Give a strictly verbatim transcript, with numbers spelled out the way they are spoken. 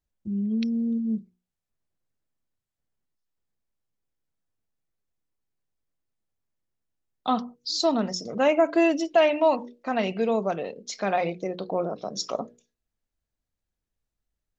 うーん。あ、そうなんですね。大学自体もかなりグローバル力入れてるところだったんですか？